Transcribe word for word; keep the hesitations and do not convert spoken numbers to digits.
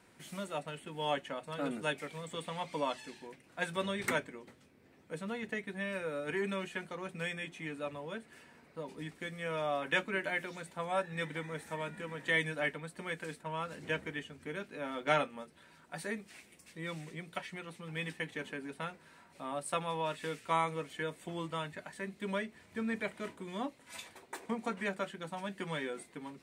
watch laptop plastic अस बनो यह कतरू वो ये रिनोवेशन करो नई नई चीज़ अनो ये डेकोरेट आइटम थवान नब्रम थवान तम चाइनीज आइटम तम थवान डेकोरेशन कर घर मज कश्मीर मज मैन्युफैक्चर गसान समावार कांगर फूलदान अन तम तमन पे कर हम खुद बेहतर गसान वो तम तम